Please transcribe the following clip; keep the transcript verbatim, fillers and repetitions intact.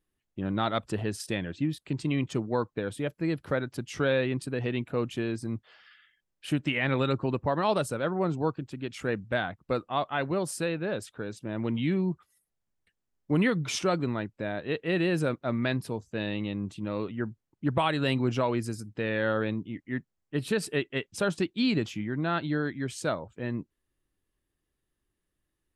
you know, not up to his standards. He was continuing to work there. So you have to give credit to Trey and to the hitting coaches and shoot the analytical department, all that stuff. Everyone's working to get Trey back. But I, I will say this, Chris, man, when you, when you're struggling like that, it, it is a, a mental thing. And, you know, your, your body language always isn't there. And you, you're, it's just, it, it starts to eat at you. You're not your yourself. And